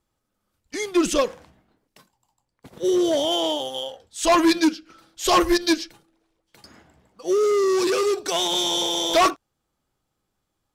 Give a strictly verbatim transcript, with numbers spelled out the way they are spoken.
İndir Sarp. Oha! Sarp indir. Sarp indir. Oo, yanım kal. Tak.